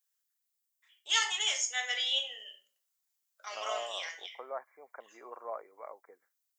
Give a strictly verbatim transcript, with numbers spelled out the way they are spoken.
يعني ناس معماريين عمراني اه، يعني. وكل واحد فيهم كان بيقول رأيه بقى وكده.